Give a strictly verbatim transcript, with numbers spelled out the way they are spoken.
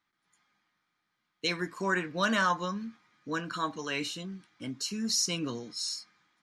They recorded one album, one compilation, and two singles.